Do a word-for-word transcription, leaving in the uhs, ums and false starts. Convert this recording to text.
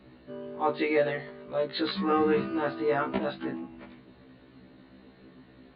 all together. Like just slowly, that's the out, that's the